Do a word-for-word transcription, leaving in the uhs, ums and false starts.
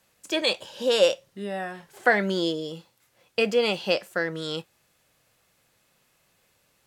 didn't hit yeah. for me. It didn't hit for me.